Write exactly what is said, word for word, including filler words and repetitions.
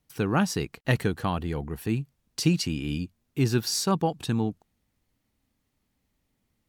Thoracic echocardiography, T T E, is of suboptimal